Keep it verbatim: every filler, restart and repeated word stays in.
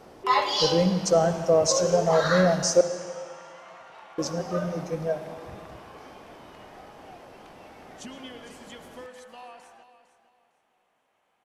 Ring joined the Australian Army and served as a regiment in New Guinea. Junior, this is your first loss.